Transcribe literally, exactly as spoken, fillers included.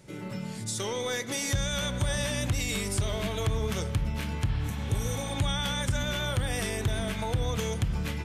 So wake me up when it's all over.